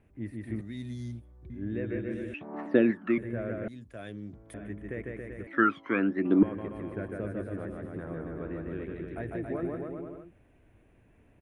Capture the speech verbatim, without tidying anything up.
is to really leverage self-data real-time to detect the first trends in the market. That's obvious right now. I think one